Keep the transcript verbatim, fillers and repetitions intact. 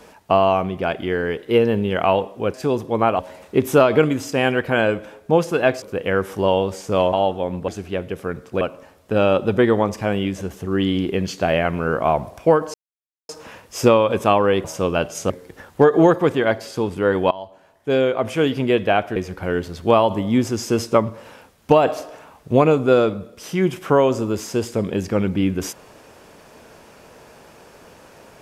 Um, you got your in and your out. What tools? Well, not all. It's uh, going to be the standard kind of. Most of the X, the airflow. So all of them. But if you have different, but the the bigger ones kind of use the three inch diameter um, ports. So it's already so that's uh, work work with your X tools very well. The I'm sure you can get adapter laser cutters as well to use the system, but one of the huge pros of the system is going to be the